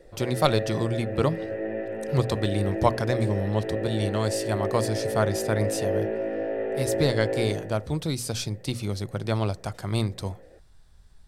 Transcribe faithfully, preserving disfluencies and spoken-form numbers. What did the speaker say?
Giorni fa leggevo un libro molto bellino, un po' accademico ma molto bellino, e si chiama Cosa ci fa restare insieme, e spiega che dal punto di vista scientifico, se guardiamo l'attaccamento